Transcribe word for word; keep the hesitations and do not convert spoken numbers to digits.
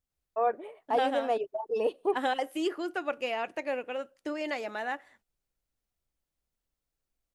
Por favor, ayúdeme a Ajá, ayudarle. ajá, sí, justo porque ahorita que recuerdo, tuve una llamada